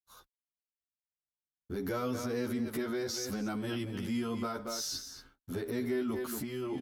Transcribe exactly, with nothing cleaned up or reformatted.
וגר זאב עם כבש, ונמר עם גדיר בץ, ועגל וכפיר